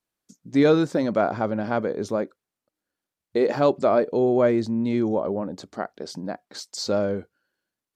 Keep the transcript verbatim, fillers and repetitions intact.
the other thing about having a habit is like, it helped that I always knew what I wanted to practice next. So